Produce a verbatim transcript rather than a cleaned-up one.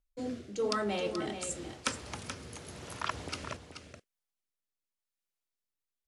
Door magnets.